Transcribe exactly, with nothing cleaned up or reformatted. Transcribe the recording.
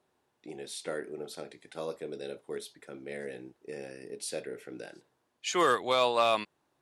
you know, start Unam Sancta Catholicum and then, of course, become mayor and uh, et cetera from then? Sure. Well, um,